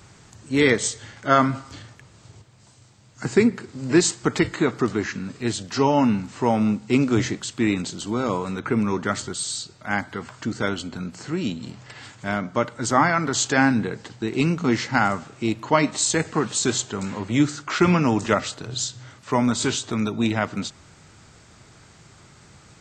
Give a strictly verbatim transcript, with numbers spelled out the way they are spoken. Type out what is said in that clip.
Yes. Um, I think this particular provision is drawn from English experience as well in the Criminal Justice Act of two thousand three. Um, but as I understand it, the English have a quite separate system of youth criminal justice from the system that we have in